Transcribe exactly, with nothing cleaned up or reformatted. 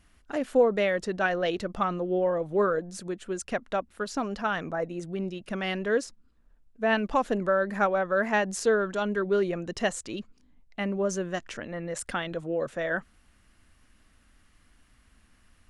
I forbear to dilate upon the war of words which was kept up for some time by these windy commanders. Van Poffenburgh, however, had served under William the Testy, and was a veteran in this kind of warfare.